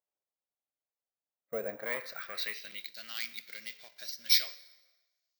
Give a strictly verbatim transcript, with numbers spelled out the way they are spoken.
Roedd e'n grêt achos aethon ni gyda nain i brynu popeth yn y siop.